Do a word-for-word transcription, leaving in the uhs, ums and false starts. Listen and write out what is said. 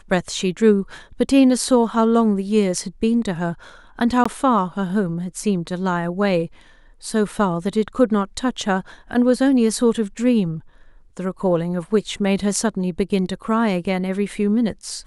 breath she drew, Bettina saw how long the years had been to her, and how far her home had seemed to lie away, so far that it could not touch her, and was only a sort of dream, the recalling of which made her suddenly begin to cry again every few minutes.